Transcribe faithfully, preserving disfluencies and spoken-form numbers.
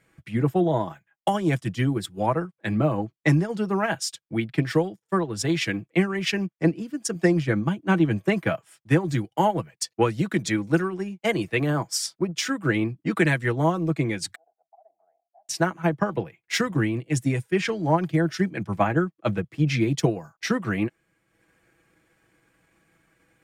beautiful lawn. All you have to do is water and mow, and they'll do the rest. Weed control, fertilization, aeration, and even some things you might not even think of. They'll do all of it, while you could do literally anything else. With TruGreen, you could have your lawn looking as good. It's not hyperbole. TruGreen is the official lawn care treatment provider of the P G A Tour. TruGreen